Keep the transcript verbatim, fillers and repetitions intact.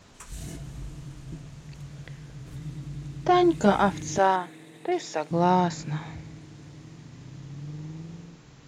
танька овца ты согласна